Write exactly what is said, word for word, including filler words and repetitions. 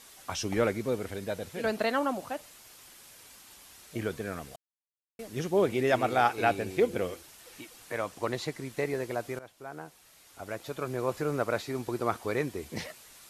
Ha subido al equipo de preferente a tercera. Lo entrena una mujer. Y lo entrena una mujer. Yo supongo que quiere llamar la, la atención, pero... Y, pero con ese criterio de que la Tierra es plana, habrá hecho otros negocios donde habrá sido un poquito más coherente.